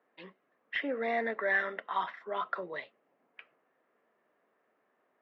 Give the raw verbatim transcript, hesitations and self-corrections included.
She ran aground off Rockaway.